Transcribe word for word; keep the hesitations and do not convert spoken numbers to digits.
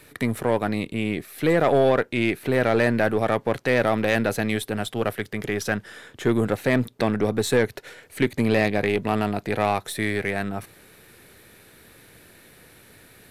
flyktingfrågan i, i flera år i flera länder. Du har rapporterat om det ända sedan just den här stora flyktingkrisen tjugohundrafemton. Du har besökt flyktingläger i bland annat Irak, Syrien,